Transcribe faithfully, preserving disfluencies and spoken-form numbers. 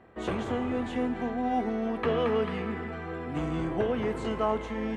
情深缘浅不得已，你我也知道去